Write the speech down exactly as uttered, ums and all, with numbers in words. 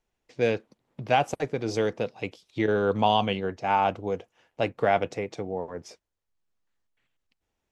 that that's like the dessert that like your mom or your dad would like gravitate towards.